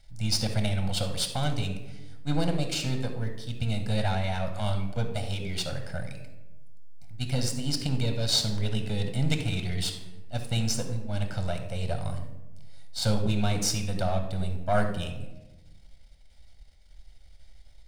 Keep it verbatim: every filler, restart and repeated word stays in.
these different animals are responding, we want to make sure that we're keeping a good eye out on what behaviors are occurring, because these can give us some really good indicators of things that we want to collect data on. So we might see the dog doing barking,